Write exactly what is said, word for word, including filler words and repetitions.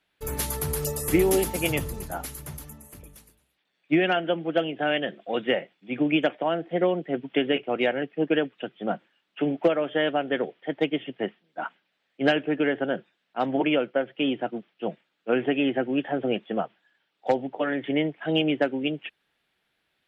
비오에이 세계뉴스입니다. 유엔 안전보장이사회는 어제 미국이 작성한 새로운 대북제재 결의안을 표결에 붙였지만 중국과 러시아의 반대로 채택에 실패했습니다. 이날 표결에서는 안보리 열다섯 개 이사국 중 열세 개 이사국이 찬성했지만 거부권을 지닌 상임 이사국인